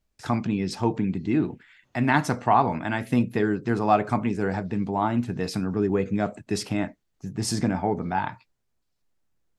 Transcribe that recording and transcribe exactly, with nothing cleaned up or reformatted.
company is hoping to do. And that's a problem. And I think there, there's a lot of companies that have been blind to this and are really waking up that this can't, this is going to hold them back.